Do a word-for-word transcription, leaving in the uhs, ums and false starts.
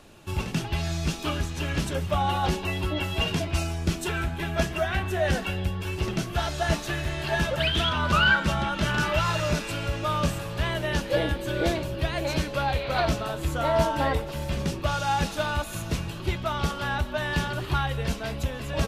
Pushed you too far, took you for granted. Thought that you'd ever know, mama. Now I will do most anything to get you back by my side. But I just keep on laughing, hiding my tears.